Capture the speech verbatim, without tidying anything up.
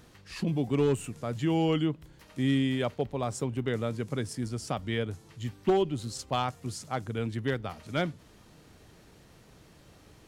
Chumbo Grosso está de olho e a população de Uberlândia precisa saber de todos os fatos, a grande verdade, né?